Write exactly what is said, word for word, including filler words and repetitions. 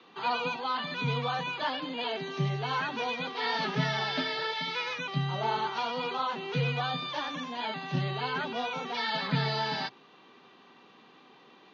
الله يوصلنا السلام والأمان الله الله يوصلنا السلام والأمان